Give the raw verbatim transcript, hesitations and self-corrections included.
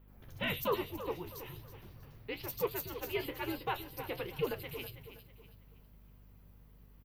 ¡Eso dijo Wilson! Esas cosas nos habían dejado en paz hasta que apareció la C G.